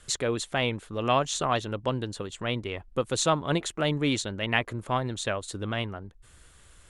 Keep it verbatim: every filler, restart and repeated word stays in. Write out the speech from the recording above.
Mexico was famed for the large size and abundance of its reindeer, but for some unexplained reason they now confine themselves to the mainland.